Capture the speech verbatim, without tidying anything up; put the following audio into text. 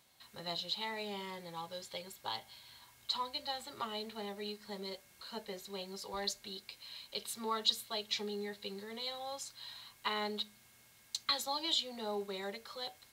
I'm a vegetarian and all those things, but Tongan doesn't mind whenever you clip, it, clip his wings or his beak. It's more just like trimming your fingernails, and as long as you know where to clip